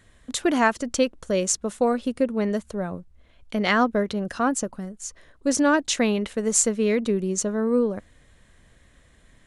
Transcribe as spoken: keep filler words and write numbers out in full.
which would have to take place before he could win the throne, and Albert, in consequence, was not trained for the severe duties of a ruler.